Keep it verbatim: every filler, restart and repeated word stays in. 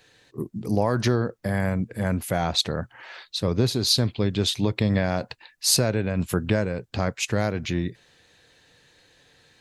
larger and and faster. So this is simply just looking at set it and forget it type strategy.